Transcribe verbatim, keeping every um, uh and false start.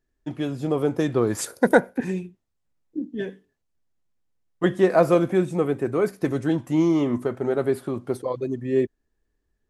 Olimpíadas de noventa e dois. Porque porque as Olimpíadas de noventa e dois, que teve o Dream Team, foi a primeira vez que o pessoal da N B A.